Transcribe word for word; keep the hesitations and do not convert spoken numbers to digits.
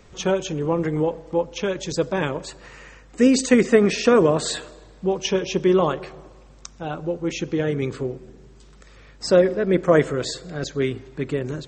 church and you're wondering what, what church is about, these two things show us what church should be like, uh, what we should be aiming for. So let me pray for us as we begin. Let's